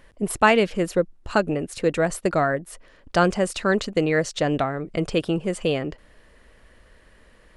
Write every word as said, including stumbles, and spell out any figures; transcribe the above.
In spite of his repugnance to address the guards, Dantes turned to the nearest gendarme and, taking his hand,